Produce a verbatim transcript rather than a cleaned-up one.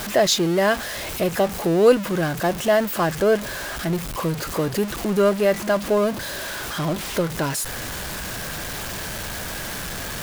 आशिल्ल्या एका खोल बुराकांतल्यान फातर आनी खतखतीत उदक येतना पळोवन हांव तटासलें.